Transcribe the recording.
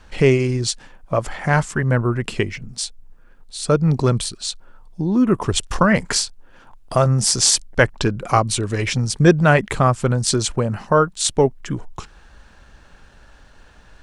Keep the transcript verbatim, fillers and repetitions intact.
haze of half-remembered occasions, sudden glimpses, ludicrous pranks, unsuspected observations, midnight confidences when heart spoke to